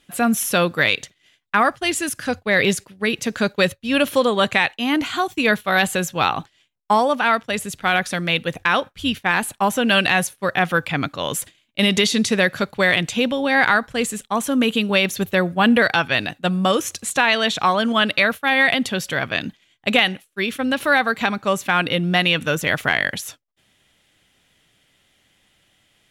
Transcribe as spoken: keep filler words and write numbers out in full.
That sounds so great. Our Place's cookware is great to cook with, beautiful to look at, and healthier for us as well. All of Our Place's products are made without P FAS, also known as forever chemicals. In addition to their cookware and tableware, Our Place is also making waves with their Wonder Oven, the most stylish all-in-one air fryer and toaster oven. Again, free from the forever chemicals found in many of those air fryers.